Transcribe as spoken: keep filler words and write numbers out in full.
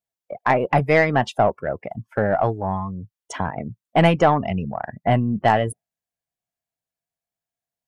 I, I very much felt broken for a long time, and I don't anymore. And that is